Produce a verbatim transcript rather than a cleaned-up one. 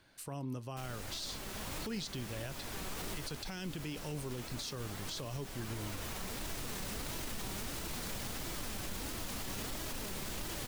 from the virus. Please do that. It's a time to be overly conservative, so I hope you're doing that.